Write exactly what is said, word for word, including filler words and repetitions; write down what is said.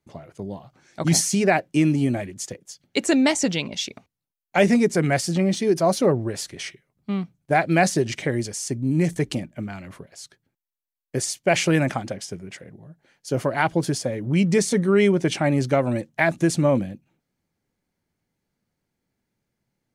comply with the law. Okay. You see that in the United States. It's a messaging issue. I think it's a messaging issue. It's also a risk issue. Hmm. That message carries a significant amount of risk, especially in the context of the trade war. So for Apple to say, we disagree with the Chinese government at this moment,